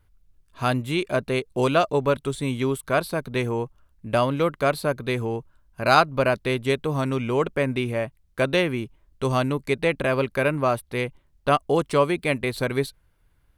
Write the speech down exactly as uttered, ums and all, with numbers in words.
ਹਾਂਜੀ ਅਤੇ ਓਲਾ ਉਬਰ ਤੁਸੀਂ ਯੂਜ਼ ਕਰ ਸਕਦੇ ਹੋ ਡਾਊਨਲੋਡ ਕਰ ਸਕਦੇ ਹੋ ਰਾਤ ਬਰਾਤੇ ਜੇ ਤੁਹਾਨੂੰ ਲੋੜ ਪੈਂਦੀ ਹੈ ਕਦੇ ਵੀ ਤੁਹਾਨੂੰ ਕਿਤੇ ਟਰੈਵਲ ਕਰਨ ਵਾਸਤੇ ਤਾਂ ਉਹ ਚੌਵੀ ਘੰਟੇ ਸਰਵਿਸ